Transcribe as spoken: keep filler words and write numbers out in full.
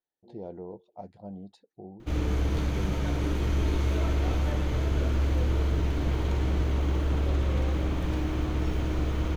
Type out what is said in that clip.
Montée alors à granit au